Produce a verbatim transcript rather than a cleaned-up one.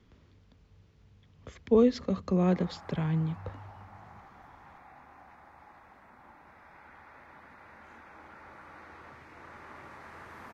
в поисках кладов странник.